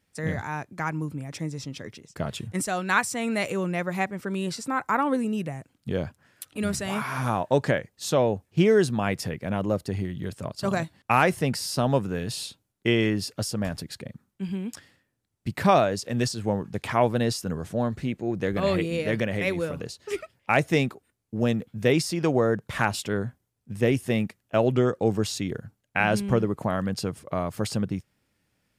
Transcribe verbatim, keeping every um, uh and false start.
Yeah. I, God moved me. I transitioned churches. Got you. And so not saying that it will never happen for me. It's just not, I don't really need that. Yeah. You know what I'm saying? Wow. Okay. So here is my take, and I'd love to hear your thoughts on okay. it. I think some of this is a semantics game. Mm-hmm. Because, and this is when the Calvinists and the Reformed people, they're going to oh, hate yeah. They're going to hate they me will. for this. I think when they see the word pastor, they think elder overseer, as mm-hmm. per the requirements of uh, First Timothy